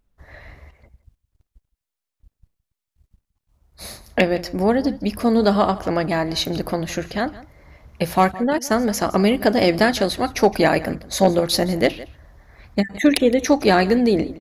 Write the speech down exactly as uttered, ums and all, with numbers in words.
Evet, bu arada bir konu daha aklıma geldi şimdi konuşurken. E farkındaysan mesela Amerika'da evden çalışmak çok yaygın son dört senedir. Yani Türkiye'de çok yaygın değil.